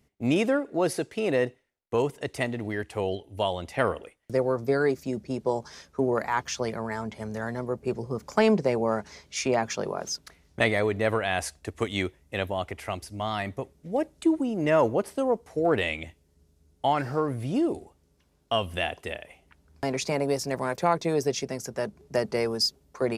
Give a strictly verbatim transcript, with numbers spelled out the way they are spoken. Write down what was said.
Neither was subpoenaed. Both attended, we are told, voluntarily. There were very few people who were actually around him. There are a number of people who have claimed they were. She actually was. Maggie, I would never ask to put you in Ivanka Trump's mind, but what do we know? What's the reporting on her view of that day? My understanding, based on everyone I've talked to, is that she thinks that that, that day was pretty